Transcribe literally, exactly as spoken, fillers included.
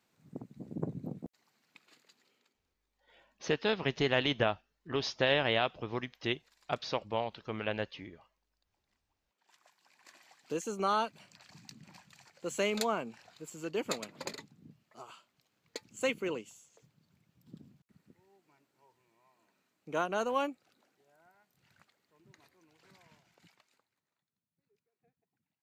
Cette œuvre était la Léda, l'austère et âpre volupté, absorbante comme la nature. This is not the same one. This is a different one. Ah, safe release. Got another one?